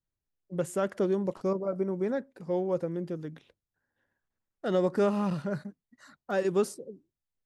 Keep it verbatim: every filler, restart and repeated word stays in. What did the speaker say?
بس اكتر يوم بكرهه بقى بيني وبينك هو تمرينة الرجل. انا بكرهها. اي بص،